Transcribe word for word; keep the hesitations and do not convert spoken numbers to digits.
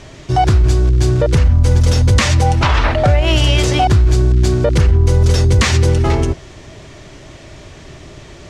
Crazy.